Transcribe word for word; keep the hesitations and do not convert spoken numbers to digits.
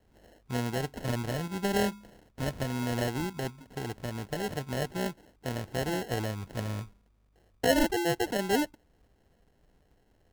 مقدار ترمینلی داره، نه ترمینلی به طور ترمینلی خدمت به نفر اعلام میکنه. در خدمت خنده